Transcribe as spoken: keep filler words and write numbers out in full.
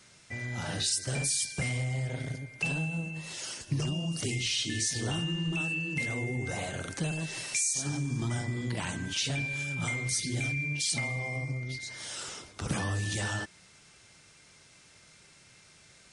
Es desperta, no deixis la mandra oberta, se m'enganxa els llençols, però hi ha